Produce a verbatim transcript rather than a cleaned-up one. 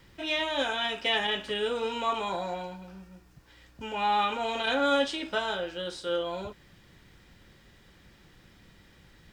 Rien qu'à tout moment, moi, mon âge et page seront